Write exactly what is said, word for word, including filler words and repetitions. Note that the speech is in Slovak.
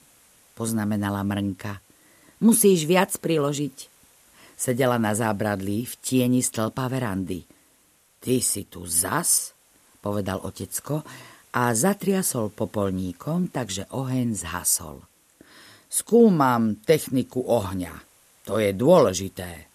poznamenala Mrnka. Musíš viac priložiť. Sedela na zábradlí v tieni stĺpa verandy. Ty si tu zas, povedal otecko a zatriasol popolníkom, takže oheň zhasol. Skúmam techniku ohňa. To je dôležité,